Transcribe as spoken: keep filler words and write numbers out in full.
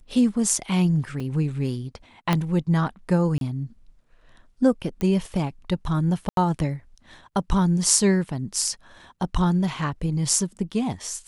He was angry, we read, and would not go in. Look at the effect upon the father, upon the servants, upon the happiness of the guests.